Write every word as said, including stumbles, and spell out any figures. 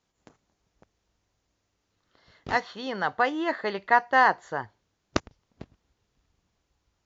афина поехали кататься